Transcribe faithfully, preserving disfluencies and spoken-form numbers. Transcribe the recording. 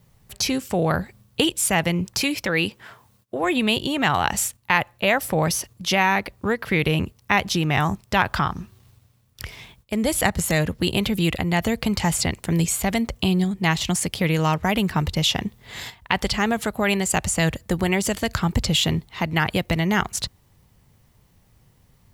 two four eight seven two three, or you may email us at airforcejagrecruiting at gmail dot com. In this episode, we interviewed another contestant from the seventh Annual National Security Law Writing Competition. At the time of recording this episode, the winners of the competition had not yet been announced.